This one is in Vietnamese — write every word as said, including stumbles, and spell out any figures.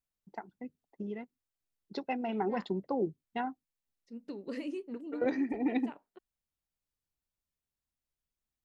Trọng sách thi đấy. Chúc em may mắn và trúng tủ nhá. Trúng tủ ấy, đúng đúng, rất quan trọng.